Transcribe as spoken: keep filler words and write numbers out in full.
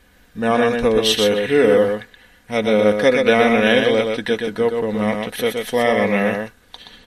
mounting post right here. Had to cut it down and angle it to get the GoPro mount to fit flat on there.